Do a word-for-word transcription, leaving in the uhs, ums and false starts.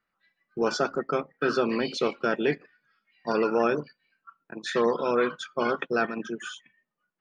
Wasakaka is a mix of garlic, olive oil, and sour orange or lemon juice.